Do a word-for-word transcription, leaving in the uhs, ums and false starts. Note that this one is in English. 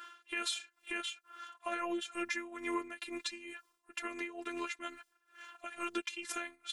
Yes, yes, I always heard you when you were making tea, returned the old Englishman. I heard the tea things,